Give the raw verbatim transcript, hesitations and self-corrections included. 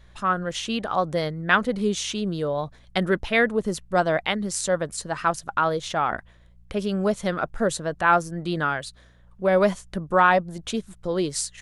upon Rashid al-Din mounted his she-mule and repaired with his brother and his servants to the house of Ali Shar, taking with him a purse of a thousand dinars, wherewith to bribe the chief of police,